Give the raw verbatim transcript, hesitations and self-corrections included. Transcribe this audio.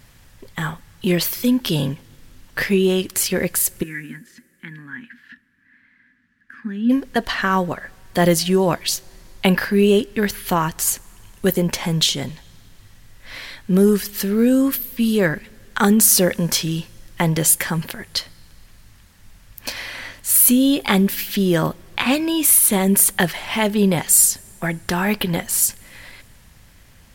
Now, your thinking creates your experience in life. Claim the power that is yours and create your thoughts with intention. Move through fear, uncertainty, and discomfort. See and feel any sense of heaviness or darkness.